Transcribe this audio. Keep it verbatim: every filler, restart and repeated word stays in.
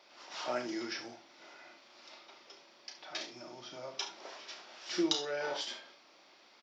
unusual. Tighten those up. Tool rest.